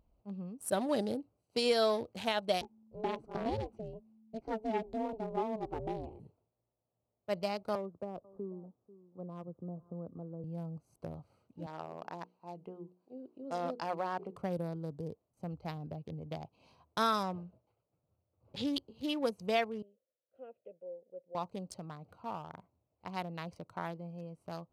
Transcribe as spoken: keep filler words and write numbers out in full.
mm-hmm. some women feel, have that masculinity because they are doing the role of a man. But that goes back to when I was messing with my little young stuff. Y'all, I, I do. You, you uh, I robbed the cradle a little bit sometime back in the day. Um, he he was very comfortable with walking to my car. I had a nicer car than his, so